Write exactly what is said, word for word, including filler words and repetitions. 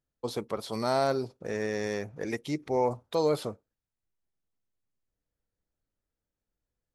pues el personal, eh, el equipo, todo eso.